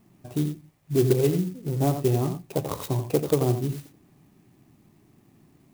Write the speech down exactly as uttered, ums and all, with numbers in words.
Partie de Bueil, vingt et un, quatre cent quatre-vingt-dix